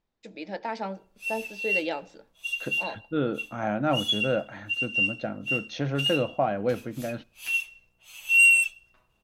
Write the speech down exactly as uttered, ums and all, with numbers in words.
就比他大上三四岁的样子。可可哦，是，哎呀，那我觉得，哎呀，这怎么讲呢？就其实这个话呀，我也不应该